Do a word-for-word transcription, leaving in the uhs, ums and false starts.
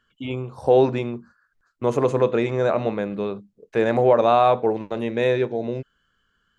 trading, holding, no solo solo trading al momento. Tenemos guardada por un año y medio como un